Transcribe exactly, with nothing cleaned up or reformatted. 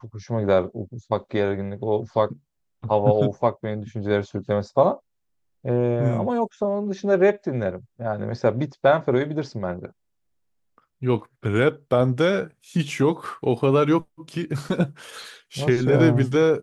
Çok hoşuma gider. O ufak gerginlik, o ufak hava, o ufak beni düşünceleri sürüklemesi falan. Ee, Hmm. Ama yoksa onun dışında rap dinlerim. Yani mesela Bit Benfero'yu bilirsin bence. Yok, rap bende hiç yok. O kadar yok ki Nasıl şeylere ya? bile